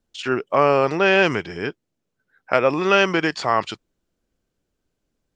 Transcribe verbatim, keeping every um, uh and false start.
Unlimited had a limited time to